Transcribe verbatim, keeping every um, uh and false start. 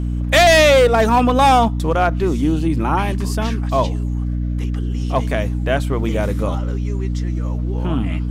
Hey, like Home Alone. So what I do? Use these lines or something? Oh. Okay, that's where we gotta go. Hmm.